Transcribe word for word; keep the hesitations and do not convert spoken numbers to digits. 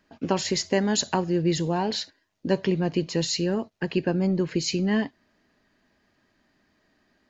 dels sistemes audiovisuals, de climatització, equipament d'oficina